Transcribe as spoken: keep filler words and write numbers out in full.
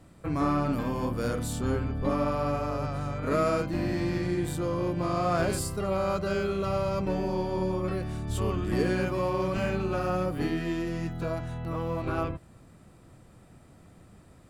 Mano verso il paradiso, maestra dell'amore, sollievo nella vita, non ha